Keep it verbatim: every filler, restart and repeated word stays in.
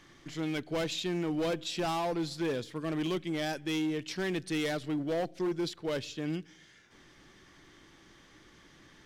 Answering the question, what child is this? We're going to be looking at the Trinity as we walk through this question.